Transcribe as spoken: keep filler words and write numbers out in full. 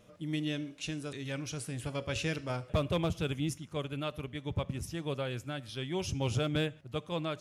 Imieniem księdza Janusza Stanisława Pasierba. Pan Tomasz Czerwiński, koordynator biegu papieskiego, daje znać, że już możemy dokonać